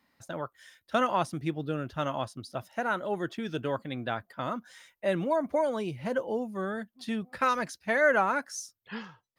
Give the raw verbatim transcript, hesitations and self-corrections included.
Network. Ton of awesome people doing a ton of awesome stuff. Head on over to the dorkening dot com, and more importantly, head over to Comics Paradox